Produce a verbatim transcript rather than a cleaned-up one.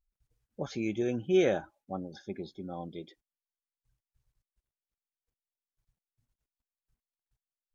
"What are you doing here?" one of the figures demanded.